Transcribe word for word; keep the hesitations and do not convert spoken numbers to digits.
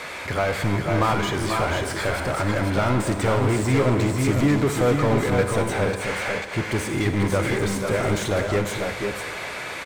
greifen malische Sicherheitskräfte an im Land. Sie terrorisieren die Zivilbevölkerung. In letzter Zeit gibt es eben, dafür ist der Anschlag jetzt